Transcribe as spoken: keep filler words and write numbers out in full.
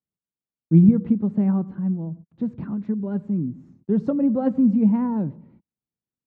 We hear people say all the time, well, just count your blessings. There's so many blessings you have.